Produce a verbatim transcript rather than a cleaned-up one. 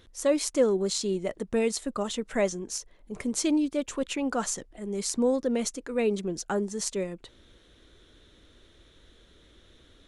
So still was she that the birds forgot her presence, and continued their twittering gossip and their small domestic arrangements undisturbed.